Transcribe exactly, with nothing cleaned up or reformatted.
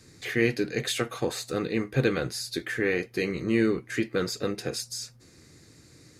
created extra cost and impediments to creating new treatments and tests.